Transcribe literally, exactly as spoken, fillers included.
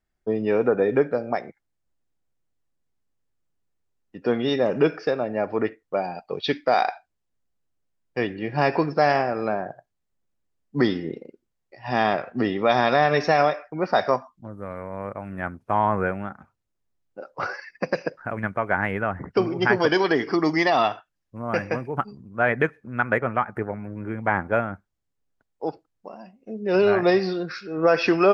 Tôi nhớ đợt đấy Đức đang mạnh, thì tôi nghĩ là Đức sẽ là nhà vô địch và tổ chức tại hình như hai quốc gia là Bỉ, Hà Bỉ và Hà Lan hay sao ấy, không biết phải không? Ôi rồi ôi, ông nhầm to rồi ông ạ. Ông nhầm to cả hai ý rồi. Không, Vương quốc nhưng hai không phải không. Đức vô địch, không đúng ý nào à? Đúng rồi, Vương quốc đây Đức năm đấy còn loại từ vòng bảng cơ. Ô, nhớ Đấy. lúc đấy Rasulov